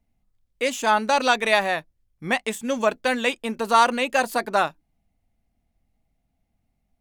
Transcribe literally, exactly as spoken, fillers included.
ਇਹ ਸ਼ਾਨਦਾਰ ਲੱਗ ਰਿਹਾ ਹੈ! ਮੈਂ ਇਸ ਨੂੰ ਵਰਤਣ ਲਈ ਇੰਤਜ਼ਾਰ ਨਹੀਂ ਕਰ ਸਕਦਾ।